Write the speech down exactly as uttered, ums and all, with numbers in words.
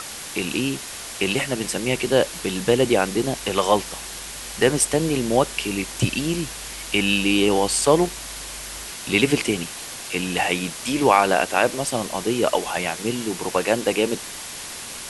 الايه اللي احنا بنسميها كده بالبلدي عندنا الغلطة. ده مستني الموكل التقيل اللي يوصله لليفل تاني، اللي هيديله على اتعاب مثلا قضية او هيعمل له بروباجندا جامد